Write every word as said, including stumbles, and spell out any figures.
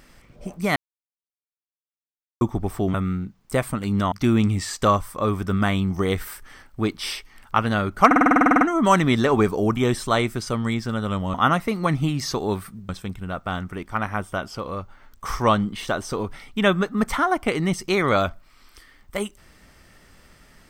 yeah, vocal performance, um, definitely not doing his stuff over the main riff, which, I don't know, kind of reminded me a little bit of Audioslave for some reason. I don't know why. And I think when he's sort of, I was thinking of that band, but it kind of has that sort of crunch, that sort of, you know, Metallica in this era, they,